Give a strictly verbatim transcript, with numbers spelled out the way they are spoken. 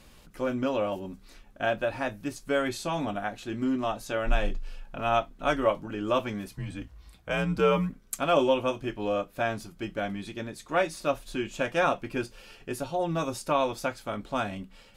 Glenn Miller album uh, that had this very song on it, actually, Moonlight Serenade. And uh, I grew up really loving this music. And um, I know a lot of other people are fans of big band music, and it's great stuff to check out because it's a whole nother style of saxophone playing.